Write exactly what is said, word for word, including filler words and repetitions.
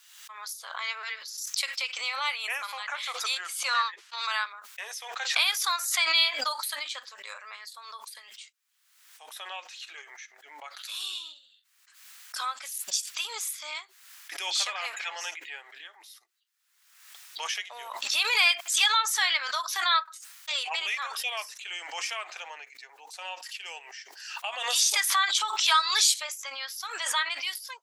Hani böyle çok çekiniyorlar ya insanlar. En son kaç hatırlıyorsun? Olma rağmen. En son kaç En son sene doksan üç hatırlıyorum. En son doksan üç. doksan altı kiloymuşum. Dün baktım. Kanka ciddi misin? Bir de o kadar Şaka antrenmana yapıyorsun. Gidiyorum biliyor musun? Boşa gidiyorum. Oo, yemin et yalan söyleme. doksan altı değil. Vallahi doksan altı kiloyum. Boşa antrenmana gidiyorum. doksan altı kilo olmuşum. Ama nasıl? İşte sen çok yanlış besleniyorsun ve zannediyorsun